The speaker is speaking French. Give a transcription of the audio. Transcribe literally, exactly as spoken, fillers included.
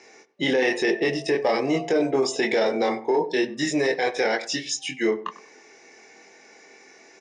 Il a été édité par Nintendo Sega Namco et Disney Interactive Studios.